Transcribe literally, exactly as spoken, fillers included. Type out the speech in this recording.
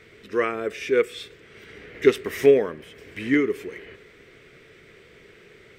drive, shifts, just performs beautifully.